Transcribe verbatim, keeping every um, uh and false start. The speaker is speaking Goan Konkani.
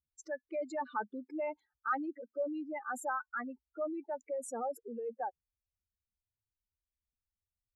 टक्के जे हातूंतले आनीक कमी जे आसा आनीक कमी टक्के सहज उलयतात.